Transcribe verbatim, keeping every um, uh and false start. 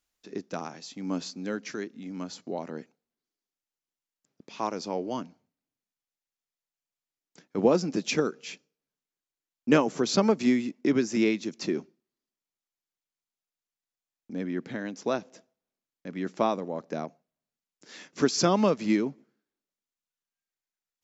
it dies. You must nurture it. You must water it. The pot is all one. It wasn't the church. No, for some of you, it was the age of two. Maybe your parents left. Maybe your father walked out. For some of you,